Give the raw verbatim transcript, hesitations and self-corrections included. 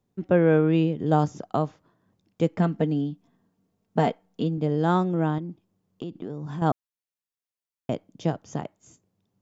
temporary loss of the company, but in the long run it will help at job sites.